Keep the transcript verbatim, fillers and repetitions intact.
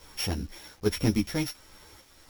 which can be traced